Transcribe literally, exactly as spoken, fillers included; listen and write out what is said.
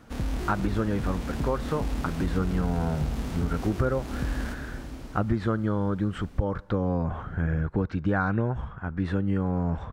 ha bisogno di fare un percorso, ha bisogno di un recupero, ha bisogno di un supporto eh, quotidiano, ha bisogno